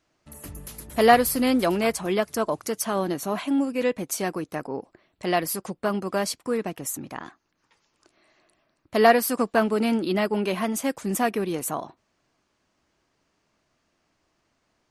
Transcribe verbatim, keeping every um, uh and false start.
벨라루스는 영내 전략적 억제 차원에서 핵무기를 배치하고 있다고 벨라루스 국방부가 십구일 밝혔습니다. 벨라루스 국방부는 이날 공개한 새 군사교리에서